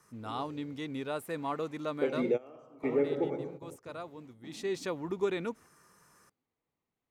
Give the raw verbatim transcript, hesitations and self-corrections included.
ನಾವ್ ನಿಮ್ಗೆ ನಿರಾಸೆ ಮಾಡೋದಿಲ್ಲ ಮೇಡಂ. ಕೋಣೆಲಿ ನಿಮ್ಗೋಸ್ಕರ ಒಂದ್ ವಿಶೇಷ ಉಡುಗೊರೆನೂ